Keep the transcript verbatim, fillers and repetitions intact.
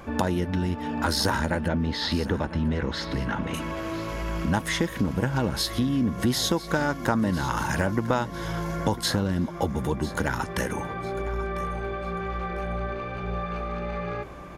pajedly a zahradami s jedovatými rostlinami. Na všechno vrhala stín vysoká kamenná hradba po celém obvodu kráteru.